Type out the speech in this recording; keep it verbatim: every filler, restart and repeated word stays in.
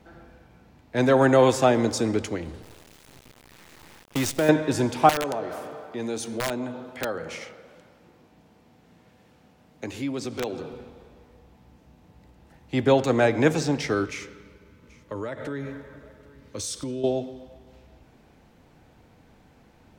and there were no assignments in between. He spent his entire life in this one parish, and he was a builder. He built a magnificent church, a rectory, a school,